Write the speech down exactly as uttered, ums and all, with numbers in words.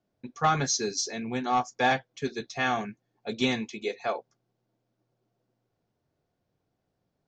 promises and went off back to the town again to get help.